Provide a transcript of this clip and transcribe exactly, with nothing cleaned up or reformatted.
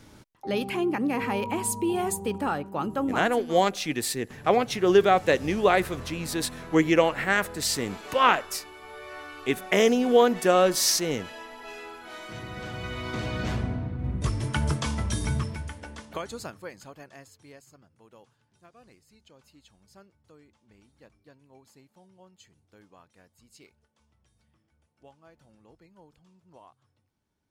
你聽緊嘅係 S B S 電台廣東話。And I don't want you to sin. I want you to live out that new life of Jesus where you don't have to sin. But if anyone does sin, 各位早晨，歡迎收聽 S B S 新聞報道。艾巴尼斯再次重申對美日印澳四方安全對話嘅支持。王毅同魯比奧通話。